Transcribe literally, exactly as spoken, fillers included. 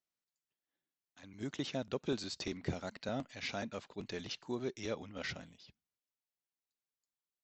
Ein möglicher Doppelsystem-Charakter erscheint aufgrund der Lichtkurve eher unwahrscheinlich.